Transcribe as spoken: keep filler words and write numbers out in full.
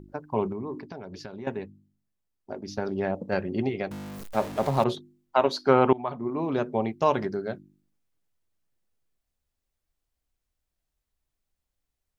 kan kalau dulu kita nggak bisa lihat ya, nggak bisa lihat dari ini kan, apa harus harus ke rumah dulu lihat monitor gitu kan.